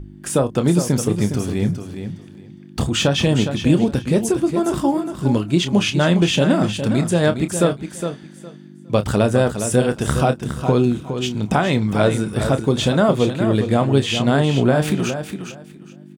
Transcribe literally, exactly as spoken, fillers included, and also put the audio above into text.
קסר, תמיד עושים סרטים טובים. תחושה שהם הגבירו את הקצב בזמן האחרון? זה מרגיש כמו שניים בשנה. תמיד זה היה פיקסאר. בהתחלה זה היה סרט אחד כל שנתיים, ואז אחד כל שנה, אבל כאילו לגמרי שניים, אולי אפילו